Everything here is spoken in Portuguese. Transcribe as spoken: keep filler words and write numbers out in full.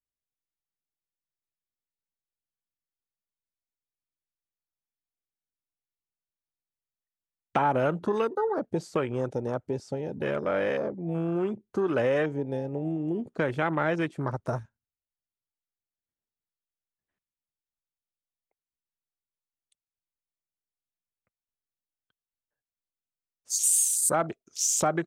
Tarântula não é peçonhenta, né? A peçonha dela é muito leve, né? Nun- Nunca, jamais vai te matar. Sabe, sabe